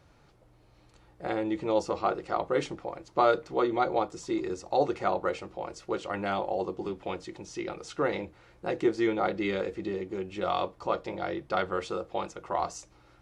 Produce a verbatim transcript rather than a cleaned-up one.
And you can also hide the calibration points. But what you might want to see is all the calibration points, which are now all the blue points you can see on the screen. That gives you an idea if you did a good job collecting a diverse set of points across